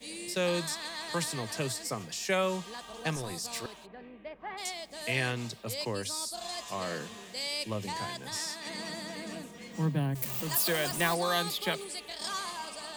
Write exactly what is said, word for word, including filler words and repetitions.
episodes, personal toasts on the show, Emily's drink, and, of course, our loving kindness. We're back. Let's do it. Now we're on chapter...